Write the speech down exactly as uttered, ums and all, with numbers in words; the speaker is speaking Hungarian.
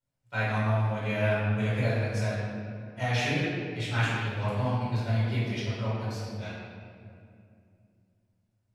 Fájdalmam, hogy, hogy a keretrendszer első és másodikra tartom, miközben én két és napra otthon születtem.